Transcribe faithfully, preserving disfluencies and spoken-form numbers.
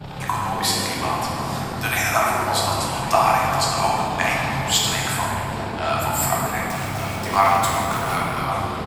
Is het klimaat. De reden daarvoor was dat Ontario, dat is de oude mijnstreek van, uh, van Frankrijk, die waren natuurlijk